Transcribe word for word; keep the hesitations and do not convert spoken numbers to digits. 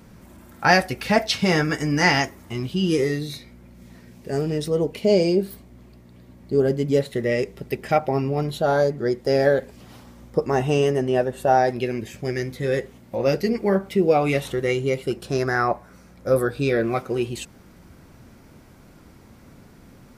I have to catch him in that, and he is down in his little cave. Do what I did yesterday. Put the cup on one side, right there. Put my hand on the other side and get him to swim into it. Although it didn't work too well yesterday, he actually came out over here, and luckily he